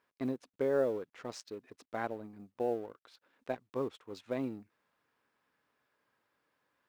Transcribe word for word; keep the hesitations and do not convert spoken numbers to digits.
In its barrow it trusted, its battling and bulwarks, that boast was vain.